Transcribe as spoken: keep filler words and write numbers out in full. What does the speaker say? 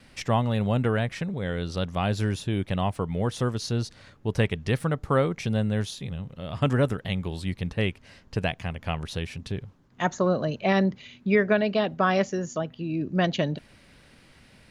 strongly in one direction, whereas advisors who can offer more services will take a different approach. And then there's, you know, a hundred other angles you can take to that kind of conversation too. Absolutely. And you're going to get biases like you mentioned.